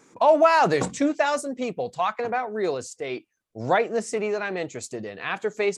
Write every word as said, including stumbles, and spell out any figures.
Oh, wow, there's two thousand people talking about real estate right in the city that I'm interested in. After Facebook